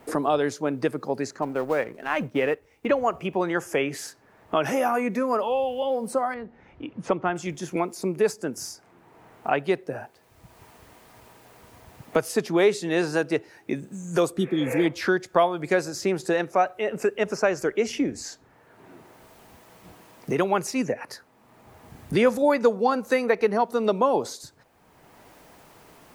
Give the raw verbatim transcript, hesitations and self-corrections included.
from others when difficulties come their way. And I get it. You don't want people in your face going, hey, how you doing? Oh, oh, I'm sorry. Sometimes you just want some distance. I get that. But the situation is that the, those people avoid church probably because it seems to emph- emphasize their issues. They don't want to see that. They avoid the one thing that can help them the most.